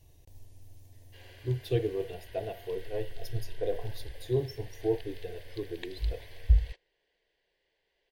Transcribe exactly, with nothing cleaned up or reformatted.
Flugzeuge wurden erst dann erfolgreich, als man sich bei der Konstruktion vom Vorbild der Natur gelöst hat.